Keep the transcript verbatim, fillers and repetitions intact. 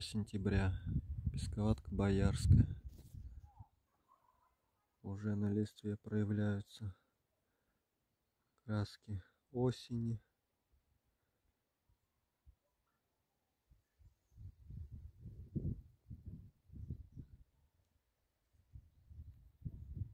сентября. Песковатка боярская. Уже на листве проявляются краски осени.